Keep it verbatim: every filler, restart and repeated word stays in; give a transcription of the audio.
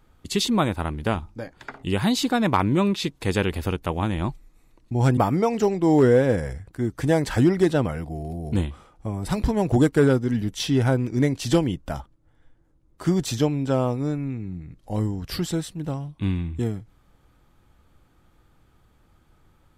칠십만에 달합니다. 네. 이게 한 시간에 만 명씩 계좌를 개설했다고 하네요. 뭐 한 만 명 정도의 그 그냥 자율 계좌 말고 네. 어, 상품형 고객 계좌들을 유치한 은행 지점이 있다. 그 지점장은 어유 출세했습니다. 음. 예.